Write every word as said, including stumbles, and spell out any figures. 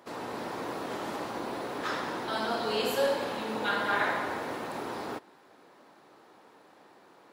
Ana Luísa e o Matar.